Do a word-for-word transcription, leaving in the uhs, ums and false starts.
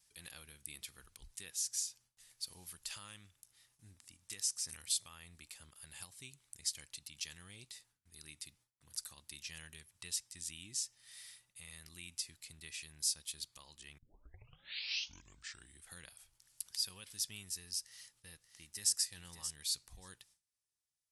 and out of the intervertebral discs. So over time, the discs in our spine become unhealthy. They start to degenerate. They lead to what's called degenerative disc disease and lead to conditions such as bulging that I'm sure you've heard of. So what this means is that the discs can no longer support